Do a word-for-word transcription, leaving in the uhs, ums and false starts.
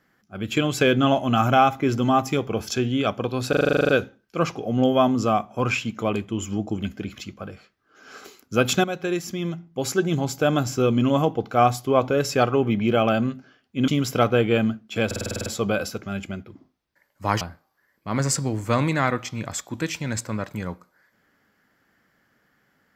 A většinou se jednalo o nahrávky z domácího prostředí a proto se trošku omlouvám za horší kvalitu zvuku v některých případech. Začneme tedy s mým posledním hostem z minulého podcastu a to je s Jardou Vybíralem, investičním strategem ČSOB Asset Managementu. Vážně, máme za sebou velmi náročný a skutečně nestandardní rok.